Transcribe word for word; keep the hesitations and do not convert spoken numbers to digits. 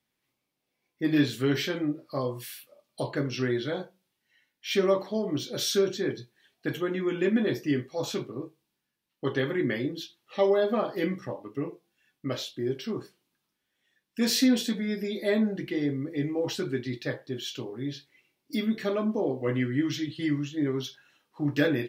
In his version of Occam's razor, Sherlock Holmes asserted that when you eliminate the impossible, whatever remains, however improbable, must be the truth. This seems to be the end game in most of the detective stories. Even Columbo, when you usually, he usually knows who done it,